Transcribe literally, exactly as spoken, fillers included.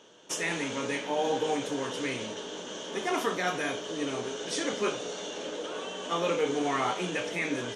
standing, but they all going towards me. They kind of forgot that, you know, they should have put a little bit more uh, independence